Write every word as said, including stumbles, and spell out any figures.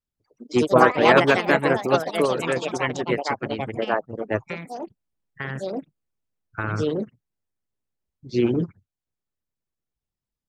जी, को आप याद लगता है मेरा दोस्त को रेस्टोरेंट से भी अच्छा पनीर मिलेगा आज मेरे घर पे। हाँ। हाँ। जी।